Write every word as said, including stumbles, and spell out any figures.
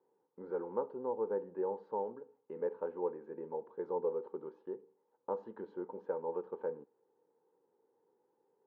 Nous allons maintenant revalider ensemble et mettre à jour les éléments présents dans votre dossier, ainsi que ceux concernant votre famille.